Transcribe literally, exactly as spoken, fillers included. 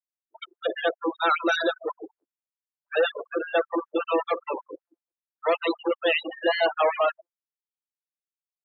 ويصلح لكم أعمالكم ويغفر لكم ذنوبكم ومن يطع الله ورسوله